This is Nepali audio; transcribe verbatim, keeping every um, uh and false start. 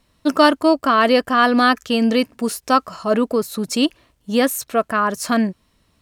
तेन्दुलकरको कार्यकालमा केन्द्रित पुस्तकहरूको सूची यस प्रकार छन्।